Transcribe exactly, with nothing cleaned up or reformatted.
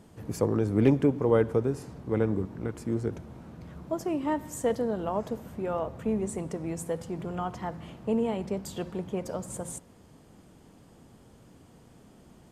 If someone is willing to provide for this, well and good, let's use it. Also, you have said in a lot of your previous interviews that you do not have any idea to replicate or sustain